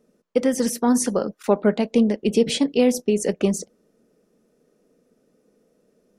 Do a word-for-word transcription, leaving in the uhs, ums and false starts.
It is responsible for protecting the Egyptian airspace against